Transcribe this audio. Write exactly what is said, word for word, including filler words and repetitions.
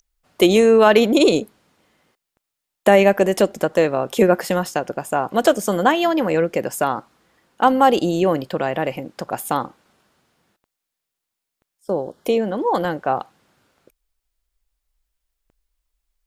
っていう割に、大学でちょっと例えば休学しましたとかさ、まあちょっとその内容にもよるけどさ、あんまりいいように捉えられへんとかさ、そうっていうのもなんか